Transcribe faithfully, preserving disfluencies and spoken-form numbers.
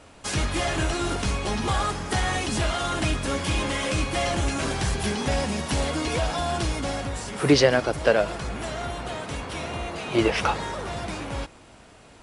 不利じゃなかったらいいですか？